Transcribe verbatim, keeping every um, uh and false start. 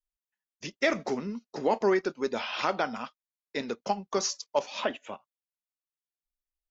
The Irgun cooperated with the Haganah in the conquest of Haifa.